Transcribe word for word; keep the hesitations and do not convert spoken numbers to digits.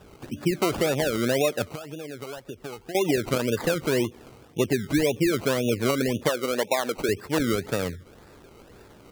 people say, hey, you know what, the president is elected for a four-year term, and essentially what the G O P is doing is limiting President Obama to a three-year term.